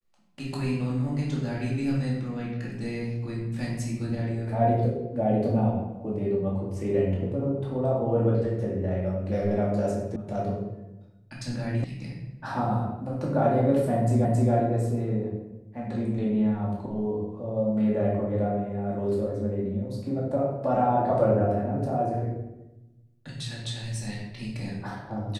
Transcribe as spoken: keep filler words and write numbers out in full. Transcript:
कि कोई नॉन होंगे तो गाड़ी भी हमें प्रोवाइड कर दे, कोई फैंसी कोई गाड़ी हो। गाड़ी तो गाड़ी तो मैं आपको दे दूंगा खुद से ही रेंट पे, पर वो थोड़ा ओवर बजट चल जाएगा, मतलब अगर आप जा सकते हो बता दो। अच्छा गाड़ी ठीक है। हाँ मतलब गाड़ी अगर फैंसी गाड़ी जैसे एंट्री में लेनी है आपको, मेबैक वगैरह में या रोल्स रॉयस में लेनी है, उसकी मतलब पर आवर का पड़ जाता है ना चार्ज फिर। अच्छा अच्छा ऐसा है ठीक है। हाँ